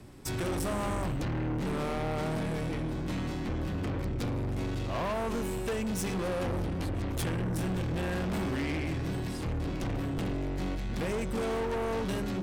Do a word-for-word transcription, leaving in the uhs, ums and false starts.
Goes on by. All the things he loves turns into memories. They grow old and